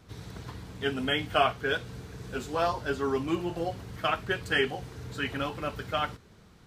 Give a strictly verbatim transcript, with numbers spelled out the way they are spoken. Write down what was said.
in the main cockpit, as well as a removable cockpit table, so you can open up the cockpit